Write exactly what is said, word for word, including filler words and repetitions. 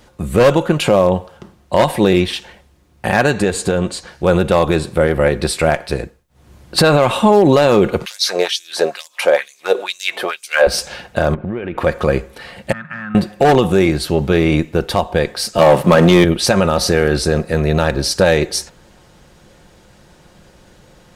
Verbal control, off leash, at a distance when the dog is very, very distracted. So there are a whole load of pressing issues in dog training that we need to address um, really quickly. And, and all of these will be the topics of my new seminar series in, in the United States.